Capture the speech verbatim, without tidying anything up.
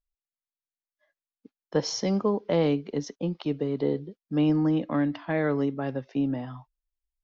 The single egg is incubated mainly or entirely by the female.